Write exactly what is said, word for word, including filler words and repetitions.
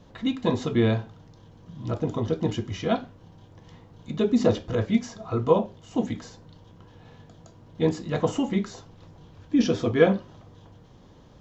kliknąć sobie na tym konkretnym przepisie i dopisać prefiks albo sufiks. Więc jako sufiks wpiszę sobie